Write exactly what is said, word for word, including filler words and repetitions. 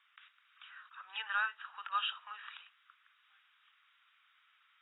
А мне нравится ход ваших мыслей.